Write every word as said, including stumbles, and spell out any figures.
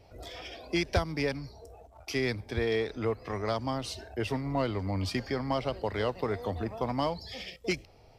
Y también que entre los programas es uno de los municipios más aporreados por el conflicto armado y